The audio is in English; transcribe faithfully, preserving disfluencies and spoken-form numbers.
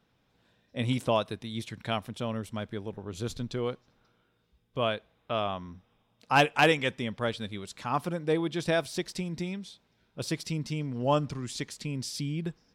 and he thought that the Eastern Conference owners might be a little resistant to it. But um, I I didn't get the impression that he was confident they would just have sixteen teams, a sixteen-team one through sixteen seed